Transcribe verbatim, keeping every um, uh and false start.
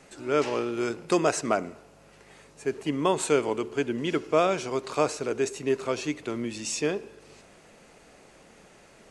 L'œuvre de Thomas Mann. Cette immense œuvre de près de mille pages retrace la destinée tragique d'un musicien